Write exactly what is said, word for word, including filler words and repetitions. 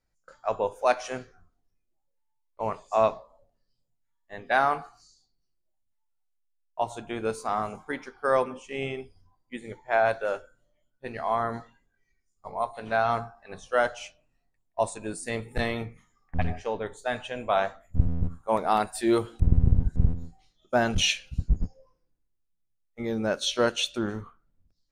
elbow flexion, going up and down. Also do this on the preacher curl machine, using a pad to pin your arm, come up and down in a stretch. Also do the same thing, adding shoulder extension by going onto the bench and getting that stretch through